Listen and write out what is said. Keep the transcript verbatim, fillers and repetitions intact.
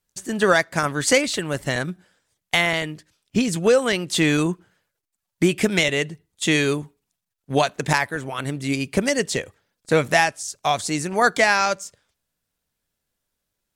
in direct conversation with him, and he's willing to be committed to what the Packers want him to be committed to. So if that's off-season workouts,